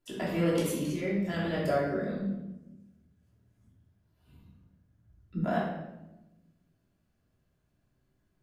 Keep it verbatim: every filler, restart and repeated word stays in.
I feel like it's easier, and I'm in a dark room. But